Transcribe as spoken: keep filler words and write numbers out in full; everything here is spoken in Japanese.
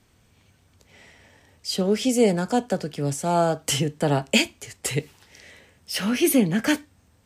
消費税なかった時はさって言ったら、えって言って、消費税なかっ